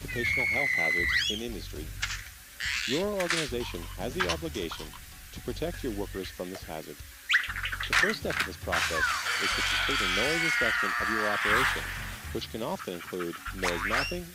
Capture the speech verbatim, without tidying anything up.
occupational health hazards in industry. Your organization has the obligation to protect your workers from this hazard. The first step in this process is to complete a noise assessment of your operation, which can often include noise mapping